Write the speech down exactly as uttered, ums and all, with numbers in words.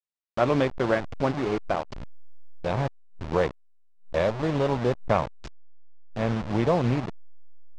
That'll make the rent twenty-eight thousand dollars. That's great. Every little bit counts. And we don't need